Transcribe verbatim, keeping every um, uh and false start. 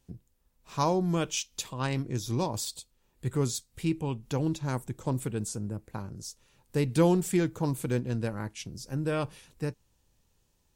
how much time is lost because people don't have the confidence in their plans. They don't feel confident in their actions, and they're, they're